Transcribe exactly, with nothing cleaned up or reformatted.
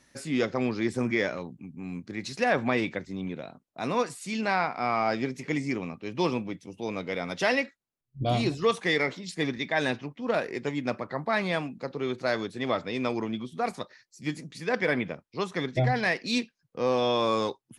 Россию я к тому же СНГ перечисляю в моей картине мира, оно сильно а, вертикализировано. То есть должен быть, условно говоря, начальник, да. И жесткая иерархическая вертикальная структура. Это видно по компаниям, которые выстраиваются, неважно, и на уровне государства. Всегда пирамида, жесткая вертикальная, да. И э,